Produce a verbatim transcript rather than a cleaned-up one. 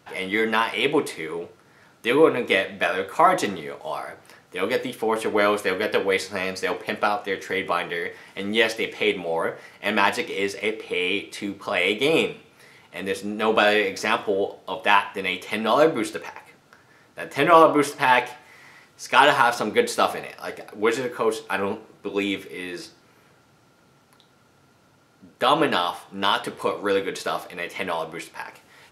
and you're not able to, they're going to get better cards than you are. They'll get the Force of Wills, they'll get the Wastelands, they'll pimp out their trade binder, and yes, they paid more, and Magic is a pay-to-play game. And there's no better example of that than a ten dollar booster pack. That ten dollar booster pack, it's got to have some good stuff in it. Like, Wizard of the Coast, I don't believe is dumb enough not to put really good stuff in a ten dollar booster pack.